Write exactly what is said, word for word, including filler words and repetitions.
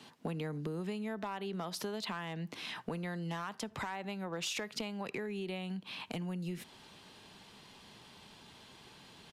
when you're moving your body most of the time, when you're not depriving or restricting what you're eating, and when you've